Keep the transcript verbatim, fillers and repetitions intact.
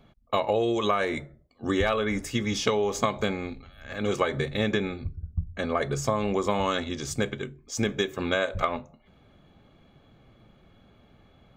an old like reality T V show or something, and it was like the ending, and like the song was on. He just snipped it, snipped it from that. I don't.